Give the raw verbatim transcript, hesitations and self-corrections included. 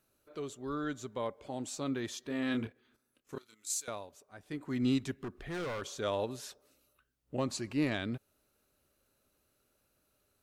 Those words about Palm Sunday stand for themselves. I think we need to prepare ourselves once again